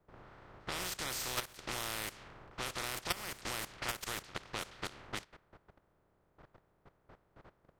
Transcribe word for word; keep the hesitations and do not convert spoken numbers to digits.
I'm just gonna select my weapon. I apply my, my patch right to the clip.